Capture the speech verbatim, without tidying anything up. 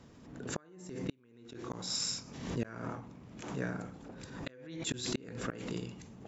Fire safety manager course ya ya every Tuesday and Friday